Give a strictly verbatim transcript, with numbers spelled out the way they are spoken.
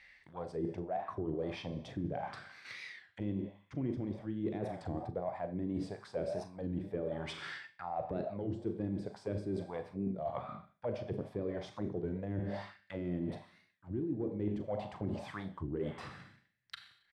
was a direct correlation to that. And twenty twenty-three, as we talked about, had many successes and many failures, uh, but most of them successes with uh, a bunch of different failures sprinkled in there. And really what made twenty twenty-three great